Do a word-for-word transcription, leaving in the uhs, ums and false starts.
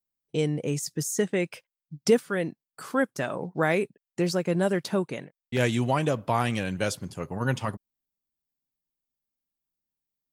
in a specific different crypto, right? There's like another token. Yeah, you wind up buying an investment token. We're going to talk about